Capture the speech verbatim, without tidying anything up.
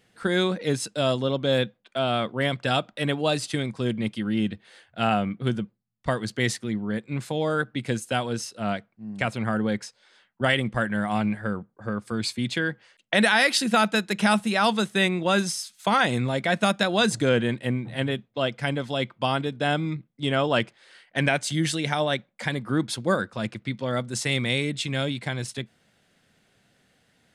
crew is a little bit uh, ramped up, and it was to include Nikki Reed, um, who the part was basically written for, because that was uh, mm. Catherine Hardwicke's writing partner on her her first feature. And I actually thought that the Kathy Alva thing was fine. Like, I thought that was good, and and and it like kind of like bonded them, you know, like, and that's usually how like kind of groups work. Like, if people are of the same age, you know, you kind of stick